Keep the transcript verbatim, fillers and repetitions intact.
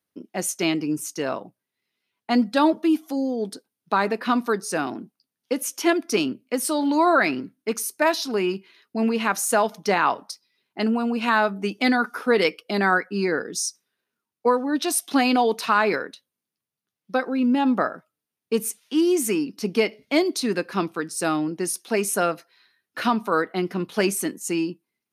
as standing still. And don't be fooled by the comfort zone. It's tempting. It's alluring, especially when we have self-doubt and when we have the inner critic in our ears, or we're just plain old tired. But remember, it's easy to get into the comfort zone, this place of comfort and complacency,